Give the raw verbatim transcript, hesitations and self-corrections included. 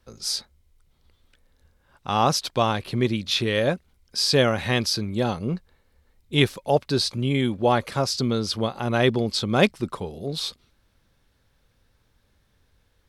Asked by Committee Chair Sarah Hanson-Young if Optus knew why customers were unable to make the calls,